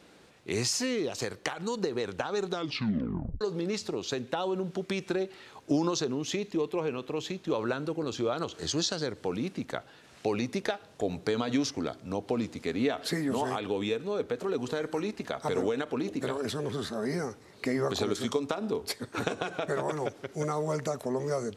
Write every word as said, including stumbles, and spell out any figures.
es eh, acercarnos de verdad, verdad al ciudadano. Los ministros sentados en un pupitre, unos en un sitio, otros en otro sitio, hablando con los ciudadanos. Eso es hacer política. Política con P mayúscula, no politiquería. Sí, yo no, sé. Al gobierno de Petro le gusta ver política, ah, pero, pero buena política. Pero eso no se sabía. Que iba pues a se lo estoy contando. Pero bueno, una vuelta a Colombia de